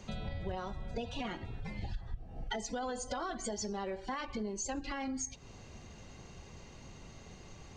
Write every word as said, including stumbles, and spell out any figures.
Well, they can. As well as dogs, as a matter of fact, and then sometimes